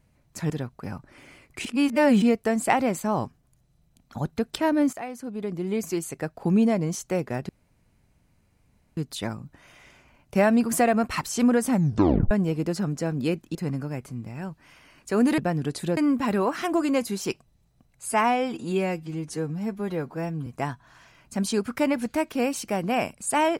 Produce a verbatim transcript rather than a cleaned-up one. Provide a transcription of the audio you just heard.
잘 들었고요. 귀기가 의휘했던 쌀에서 어떻게 하면 쌀 소비를 늘릴 수 있을까 고민하는 시대가 됐죠. 대한민국 사람은 밥심으로 산다. 이런 얘기도 점점 옛이 되는 것 같은데요. 자, 오늘의 반으로 줄여든 바로 한국인의 주식, 쌀 이야기를 좀 해보려고 합니다. 잠시 후 북한을 부탁해 시간에 쌀